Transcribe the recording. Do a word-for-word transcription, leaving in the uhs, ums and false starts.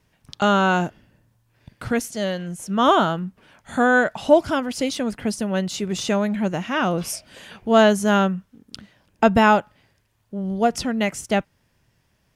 uh, Kristen's mom, her whole conversation with Kristen when she was showing her the house was um, about what's her next step.